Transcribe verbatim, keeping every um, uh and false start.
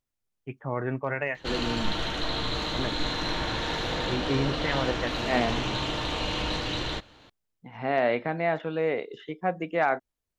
শিক্ষা অর্জন করাটাই আসলে মেইন, তাই না? এই এই জিনিসটাই আমাদেরকে আসলে হ্যাঁ, শিখতে হবে। হ্যাঁ, এখানে আসলে শেখার দিকে